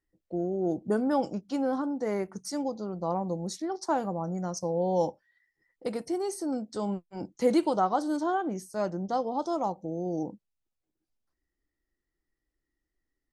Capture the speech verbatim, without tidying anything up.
고 몇 명 있기는 한데 그 친구들은 나랑 너무 실력 차이가 많이 나서 이게 테니스는 좀 데리고 나가주는 사람이 있어야 는다고 하더라고.